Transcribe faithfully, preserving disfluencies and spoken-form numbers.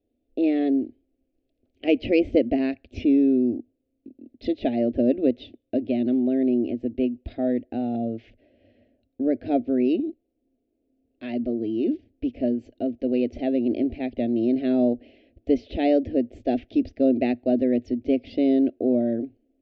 And I traced it back to to childhood, which, again, I'm learning is a big part of recovery, I believe, because of the way it's having an impact on me and how this childhood stuff keeps going back, whether it's addiction or